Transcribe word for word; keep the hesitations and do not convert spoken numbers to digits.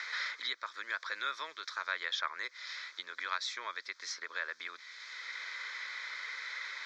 Il y est parvenu après neuf ans de travail acharné. L'inauguration avait été célébrée à l'abbaye